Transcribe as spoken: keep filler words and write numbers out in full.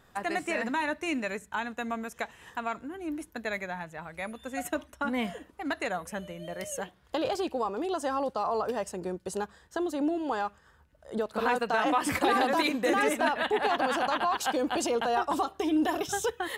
Sitten mä tiedän, että mä en ole Tinderissä aina, mutta en mä myöskään... Hän vaan, no niin, mistä mä tiedän, ketä hän siellä hakee, mutta siis ottaa... Ne. En mä tiedä, onko hän Tinderissä. Eli esikuvaamme, millaisia halutaan olla yhdeksänkymppisenä? Semmosia mummoja, jotka näyttää, näyttää pukeutumiseltaan kaksikymppisiltä ja ovat Tinderissä.